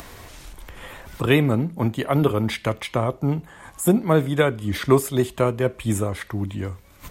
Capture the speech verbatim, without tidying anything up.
Bremen und die anderen Stadtstaaten sind mal wieder die Schlusslichter der PISA-Studie.